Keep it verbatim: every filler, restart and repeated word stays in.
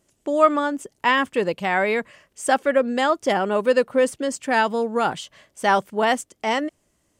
four months after the carrier suffered a meltdown over the Christmas travel rush. Southwest and